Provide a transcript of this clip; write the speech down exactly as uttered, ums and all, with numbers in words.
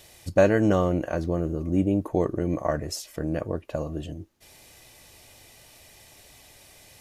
He is better known as one of the leading courtroom artists for network television.